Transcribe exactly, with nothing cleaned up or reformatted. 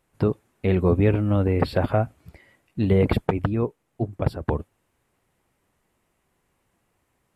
El gobierno de Sajá le expedió un pasaporte.